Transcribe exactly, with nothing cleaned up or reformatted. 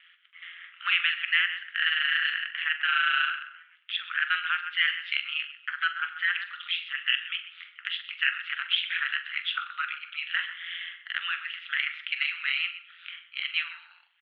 المهم البنات هذا شوف هذا النهار الثالث، يعني هذا النهار الثالث كنت مشيت عند عمي باش ديت عمتي غتمشي بحالاتها ان شاء الله باذن الله. المهم جلست معايا مسكينه يومين يعني و